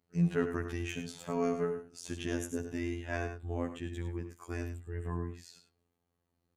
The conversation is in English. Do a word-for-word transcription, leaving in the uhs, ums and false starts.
Interpretations, however, suggest that they had more to do with clan rivalries.